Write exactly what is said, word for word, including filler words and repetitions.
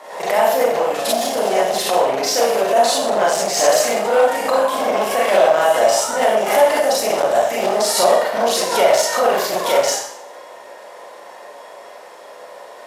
Κάθε εμπορική γειτονιά της πόλης θα γιορτάσουν ονομαστικά στην πρώτη κόκκινη νύχτα Καλαμάτας με ανοιχτά καταστήματα, τιμές σοκ, μουσικές, χορευτικές.